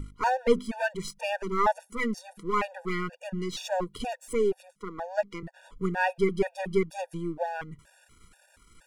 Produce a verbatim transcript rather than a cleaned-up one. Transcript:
I'll make you understand that all the friends you've whined around in this show can't save you from a licking when I give, give, give, give, give you one.